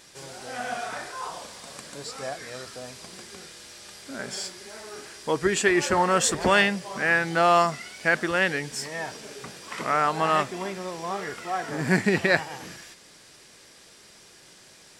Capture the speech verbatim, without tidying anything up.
This, that, and the other thing. Nice. Well, appreciate you showing us the plane, and uh, happy landings. Yeah. All right, I'm gonna. Make the wing a little longer, fly. Yeah.